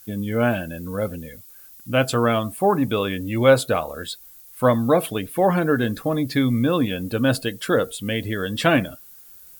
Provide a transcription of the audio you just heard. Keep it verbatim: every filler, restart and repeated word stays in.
billion yuan in revenue. That's around forty billion U S dollars from roughly four hundred twenty-two million domestic trips made here in China.